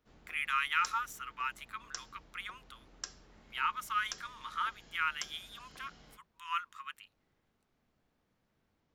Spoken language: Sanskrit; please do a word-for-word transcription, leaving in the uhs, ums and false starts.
क्रीडायाः सर्वाधिकं लोकप्रियं तु व्यावसायिकं महाविद्यालयीयं च फुट्बाल् भवति।